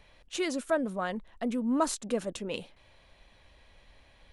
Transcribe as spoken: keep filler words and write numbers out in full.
She is a friend of mine, and you must give her to me.